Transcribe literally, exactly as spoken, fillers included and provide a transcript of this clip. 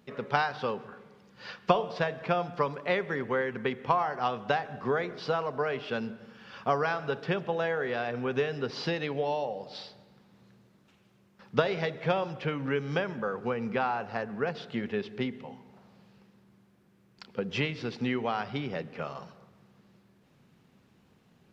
the Passover. Folks had come from everywhere to be part of that great celebration around the temple area and within the city walls. They had come to remember when God had rescued His people. But Jesus knew why He had come.